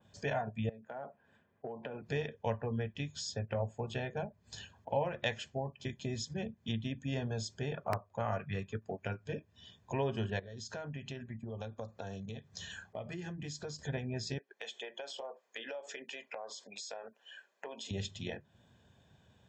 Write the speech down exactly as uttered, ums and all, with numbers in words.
इस पे आरबीआई का पोर्टल पे ऑटोमेटिक सेट ऑफ हो जाएगा और एक्सपोर्ट के केस में ईडीपीएमएस पे आपका आरबीआई के पोर्टल पे क्लोज हो जाएगा। इसका हम डिटेल वीडियो अलग बताएंगे। अभी हम डिस्कस करेंगे सिर्फ status of bill of entry transmission to GSTN.